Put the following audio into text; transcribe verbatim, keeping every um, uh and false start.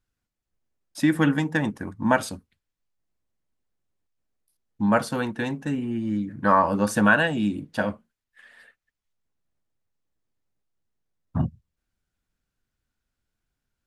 Sí, fue el dos mil veinte, marzo. Marzo dos mil veinte y... No, dos semanas y chao.